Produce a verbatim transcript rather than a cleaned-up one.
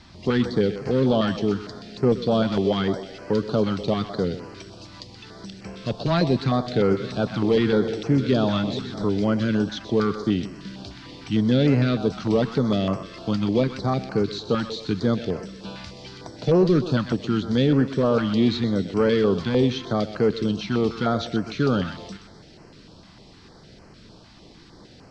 play tip or larger to apply the white or color top coat. Apply the top coat at the rate of two gallons per one hundred square feet. You know you have the correct amount when the wet top coat starts to dimple. Colder temperatures may require using a gray or beige top coat to ensure faster curing.